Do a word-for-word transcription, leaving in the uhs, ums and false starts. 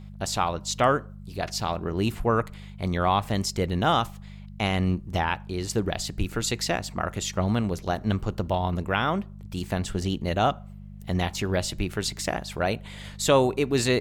a solid start, you got solid relief work, and your offense did enough, and that is the recipe for success. Marcus Stroman was letting them put the ball on the ground, the defense was eating it up, and that's your recipe for success, right? So it was a